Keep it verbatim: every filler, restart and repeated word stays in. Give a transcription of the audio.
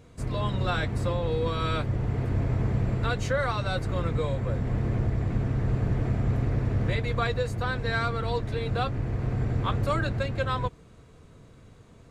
It's long lag, so uh, not sure how that's going to go, but maybe by this time they have it all cleaned up. I'm sort of thinking I'm a